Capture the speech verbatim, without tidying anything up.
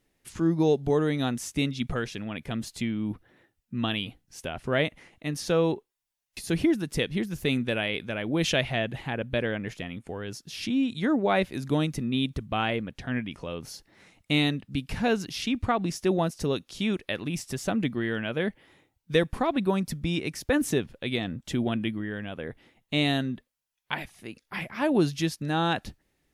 frugal, bordering on stingy person when it comes to money stuff, right? And so so here's the tip. Here's the thing that I that I wish I had had a better understanding for is she your wife is going to need to buy maternity clothes. And because she probably still wants to look cute, at least to some degree or another, they're probably going to be expensive again to one degree or another. And I think I, I was just not